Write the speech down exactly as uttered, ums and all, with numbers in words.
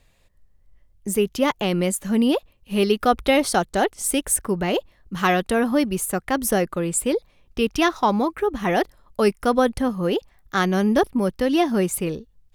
যেতিয়া M S ধোনীয়ে helicopter শ্বটত six কোবাই ভাৰতৰ হৈ বিশ্বকাপ জয় কৰিছিল তেতিয়া সমগ্ৰ ভাৰত ঐক্যবদ্ধ হৈ আনন্দত মতলীয়া হৈছিল।